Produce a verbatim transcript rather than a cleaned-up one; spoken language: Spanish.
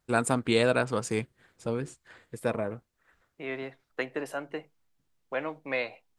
lanzan piedras o así, ¿sabes? Está raro. Y oye, está interesante. Bueno, me,